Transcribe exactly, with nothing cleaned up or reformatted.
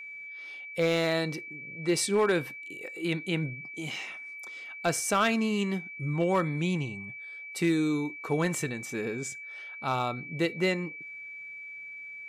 And this sort of in, in, assigning more meaning to coincidences um, that then